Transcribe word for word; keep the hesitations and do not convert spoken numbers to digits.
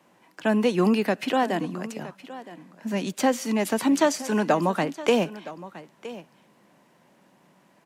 그런데 용기가 필요하다는 거죠. 그래서 이 차 수준에서 삼 차 수준으로 넘어갈 때